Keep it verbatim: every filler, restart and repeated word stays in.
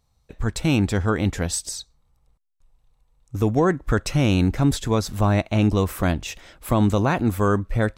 that pertain to her interests. The word pertain comes to us via Anglo-French, from the Latin verb per